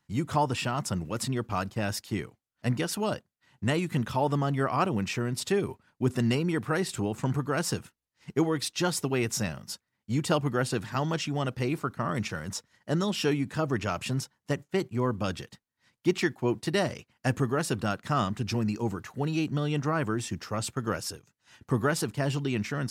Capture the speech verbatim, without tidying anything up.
You call the shots on what's in your podcast queue. And guess what? Now you can call them on your auto insurance too with the Name Your Price tool from Progressive. It works just the way it sounds. You tell Progressive how much you want to pay for car insurance, and they'll show you coverage options that fit your budget. Get your quote today at Progressive dot com to join the over twenty-eight million drivers who trust Progressive. Progressive Casualty Insurance